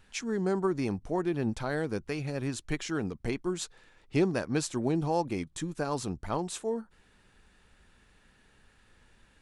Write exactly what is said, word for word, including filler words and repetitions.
Do you remember the imported entire that they had his picture in the papers? Him that Mister Windhall gave two thousand pounds for?